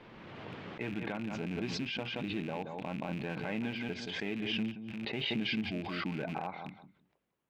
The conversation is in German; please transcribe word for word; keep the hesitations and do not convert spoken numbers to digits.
Er begann seine wissenschaftliche Laufbahn an der Rheinisch-Westfälischen Technischen Hochschule Aachen.